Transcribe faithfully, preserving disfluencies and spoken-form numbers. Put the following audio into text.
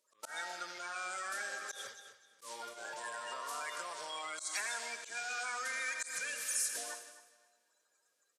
Land of marriage, go together like a horse and carriage fits.